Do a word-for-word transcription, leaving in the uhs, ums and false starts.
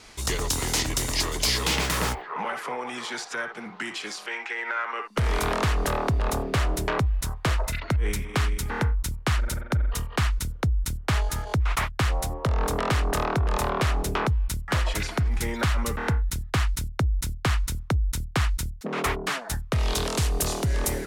Get up and leave and enjoy the show. My phone is just tapping bitches thinking I'm a baby. Just thinking I'm a